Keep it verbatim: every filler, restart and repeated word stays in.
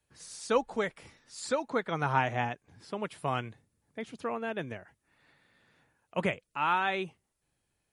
So quick, so quick on the hi-hat. So much fun. Thanks for throwing that in there. Okay, I